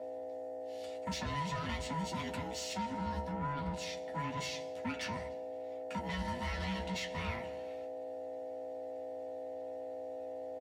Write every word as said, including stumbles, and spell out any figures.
Intelligence like a seal of the world's greatest preacher, to one valley of despair.